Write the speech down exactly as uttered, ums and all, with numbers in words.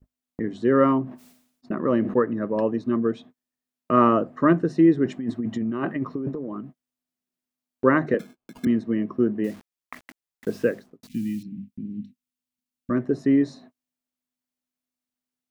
Here's zero. It's not really important you have all these numbers. Uh, parentheses, which means we do not include the one. Bracket means we include the, the six. Let's do these in parentheses.